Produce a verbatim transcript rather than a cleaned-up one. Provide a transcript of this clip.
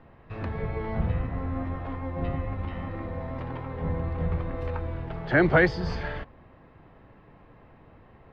Ten paces.